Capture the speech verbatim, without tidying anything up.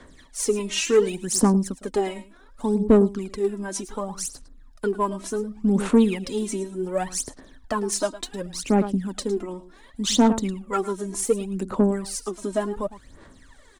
singing shrilly the songs of the day, calling boldly to him as he passed. And one of them, more free and easy than the rest, danced up to him, striking her timbrel, and shouting rather than singing the chorus of the then pop.